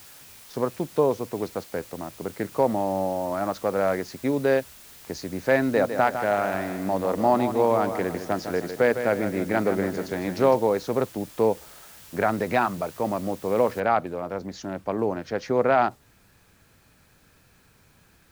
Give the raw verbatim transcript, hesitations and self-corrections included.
soprattutto sotto questo aspetto, Marco, perché il Como è una squadra che si chiude, che si difende, attacca in modo armonico, anche le distanze le rispetta, quindi grande organizzazione di gioco e soprattutto grande gamba. Il Como è molto veloce, rapido, la trasmissione del pallone, cioè ci vorrà